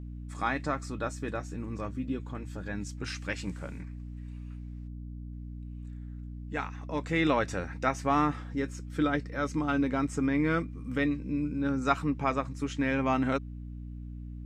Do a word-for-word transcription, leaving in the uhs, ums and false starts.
Freitag, sodass wir das in unserer Videokonferenz besprechen können. Ja, okay Leute, das war jetzt vielleicht erstmal eine ganze Menge. Wenn eine Sache, ein paar Sachen zu schnell waren, hört